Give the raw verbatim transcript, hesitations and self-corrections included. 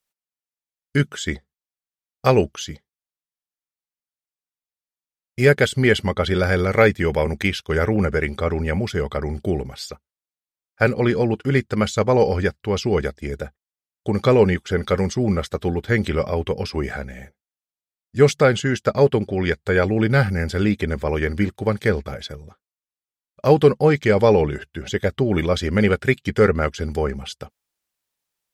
Yksi. Aluksi. Iäkäs mies makasi lähellä raitiovaunukiskoja Runebergin kadun ja Museokadun kulmassa. Hän oli ollut ylittämässä valoohjattua suojatietä, kun Kaloniuksen kadun suunnasta tullut henkilöauto osui häneen. Jostain syystä autonkuljettaja luuli nähneensä liikennevalojen vilkkuvan keltaisella. Auton oikea valolyhty sekä tuulilasi menivät rikki törmäyksen voimasta.